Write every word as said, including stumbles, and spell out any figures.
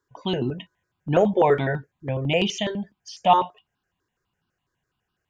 include no border, no nation, stop